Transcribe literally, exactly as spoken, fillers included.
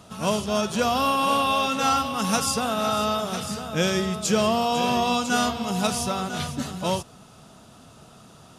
آقا جانم حسن، ای جانم حسن.